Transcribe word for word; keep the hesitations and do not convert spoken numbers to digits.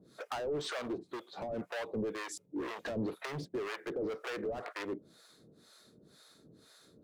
I also understood how important it is in terms of team spirit because I played rugby with